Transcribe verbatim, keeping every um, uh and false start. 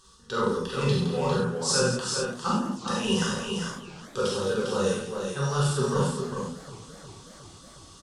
Dope, drinking water, said, said, oh, damn, damn, but let it play, and left the room.